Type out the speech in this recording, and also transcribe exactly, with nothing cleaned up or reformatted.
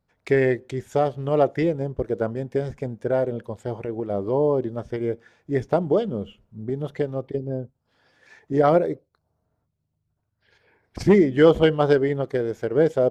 que quizás no la tienen porque también tienes que entrar en el consejo regulador y una serie, y están buenos, vinos que no tienen. Y ahora, sí, yo soy más de vino que de cerveza,